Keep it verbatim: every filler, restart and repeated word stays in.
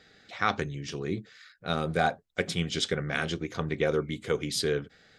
happen usually, um, that a team's just going to magically come together, be cohesive,